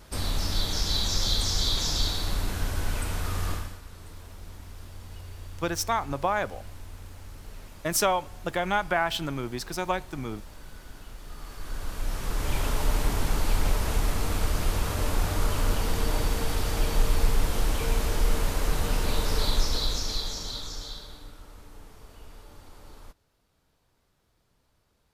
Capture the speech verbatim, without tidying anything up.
But it's not in the Bible. And so, like, I'm not bashing the movies because I like the movie.